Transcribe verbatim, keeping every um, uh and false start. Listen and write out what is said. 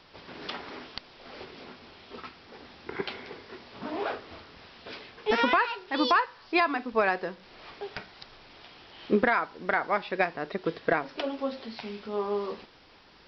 Ai pupat? Ai pupat? Ia mai pupă o dată. Bravo, bravo, așa, gata, a trecut, bravo. Asta nu pot să te simt că...